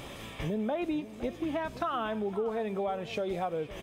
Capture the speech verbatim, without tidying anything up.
And then maybe, if we have time, we'll go ahead and go out and show you how to